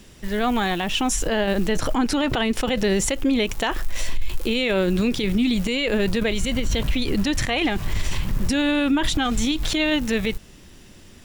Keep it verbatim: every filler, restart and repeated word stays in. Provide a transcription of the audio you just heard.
Delorme a la chance euh, d'être entouré par une forêt de sept mille hectares et euh, donc est venue l'idée euh, de baliser des circuits de trail, de marche nordique, de V T T